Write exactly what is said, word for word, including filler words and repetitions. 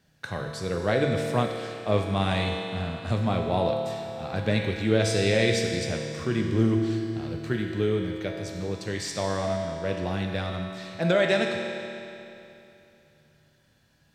cards that are right in the front of my uh, of my wallet. Uh, I bank with U S A A, so these have pretty blue. Uh, they're pretty blue, and they've got this military star on them, and a red line down them, and they're identical.